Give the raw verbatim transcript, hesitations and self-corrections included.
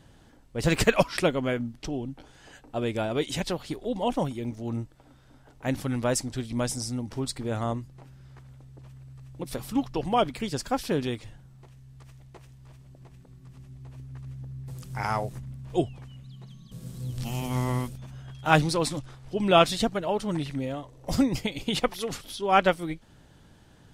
Weil ich hatte keinen Ausschlag an meinem Ton. Aber egal. Aber ich hatte doch hier oben auch noch irgendwo einen, einen von den Weißen getötet, die meistens ein Impulsgewehr haben. Und verflucht doch mal, wie kriege ich das Kraftfeld weg? Au. Oh. Ah, ich muss außen rumlatschen. Ich habe mein Auto nicht mehr. Oh nee, ich habe so, so hart dafür gekriegt.